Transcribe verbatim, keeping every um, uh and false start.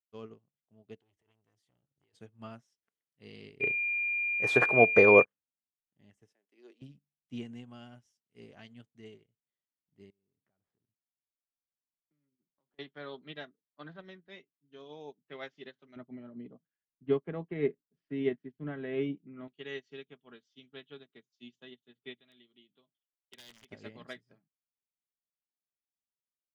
solo, como que tuviste la intención. Y eso es más, eh, eso es como peor en este sentido y tiene más eh, años de, de cárcel. Ok, pero mira, honestamente, yo te voy a decir esto, menos como yo lo miro. Yo creo que si existe una ley, no quiere decir que por el simple hecho de que exista y esté escrita en el librito, quiere decir Está que sea bien, sí, correcta. sí.